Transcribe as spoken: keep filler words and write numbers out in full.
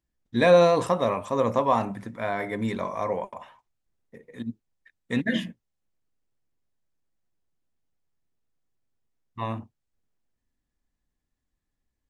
لا لا لا، الخضرة الخضرة طبعا بتبقى جميلة وأروع. ال- النشف. اه.